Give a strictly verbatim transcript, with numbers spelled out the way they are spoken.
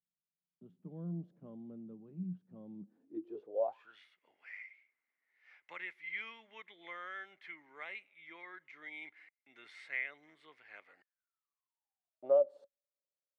The storms come and the waves come, it just washes away. But if you would learn to write your dream in the sands of heaven, not